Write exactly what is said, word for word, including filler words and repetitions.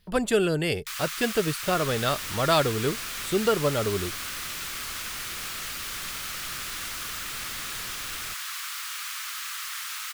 ప్రపంచంలోనే అత్యంత విస్తారమైన మడ అడవులు సుందర్బన్ అడవులు.